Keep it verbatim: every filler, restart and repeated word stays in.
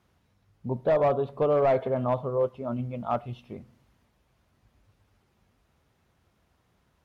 Gupta was a scholar, writer and author writing on Indian art history.